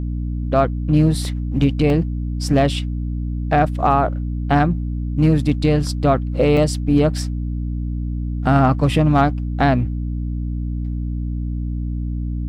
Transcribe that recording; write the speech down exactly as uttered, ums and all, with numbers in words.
dot news detail slash frm news details dot aspx uh, question mark n.